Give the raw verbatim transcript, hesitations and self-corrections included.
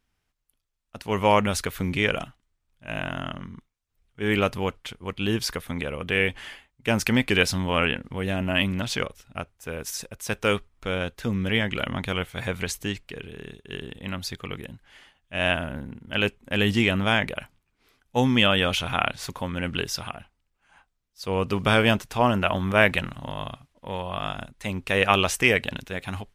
att vår vardag ska fungera. Eh, vi vill att vårt, vårt liv ska fungera, och det är ganska mycket det som vår, vår hjärna ägnar sig åt. Att, att sätta upp eh, tumregler, man kallar det för heuristiker i, i, inom psykologin. Eh, eller, eller genvägar. Om jag gör så här så kommer det bli så här. Så då behöver jag inte ta den där omvägen och, och tänka i alla stegen, utan jag kan hoppa